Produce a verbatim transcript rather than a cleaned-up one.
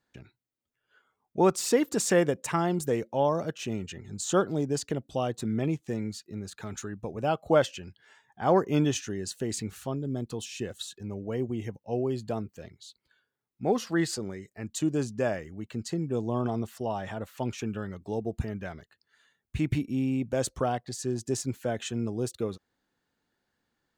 Well, it's safe to say that times they are a-changing, and certainly this can apply to many things in this country, but without question, our industry is facing fundamental shifts in the way we have always done things. Most recently, and to this day, we continue to learn on the fly how to function during a global pandemic. P P E, best practices, disinfection, the list goes on.